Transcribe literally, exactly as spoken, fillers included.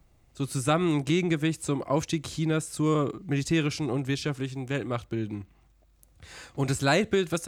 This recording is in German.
so zusammen ein Gegengewicht zum Aufstieg Chinas zur militärischen und wirtschaftlichen Weltmacht bilden. Und das Leitbild, was